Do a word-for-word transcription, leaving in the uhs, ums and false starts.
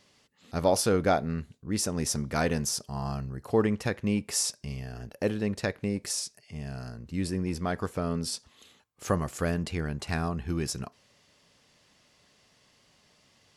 I've also gotten recently some guidance on recording techniques and editing techniques and using these microphones from a friend here in town who is an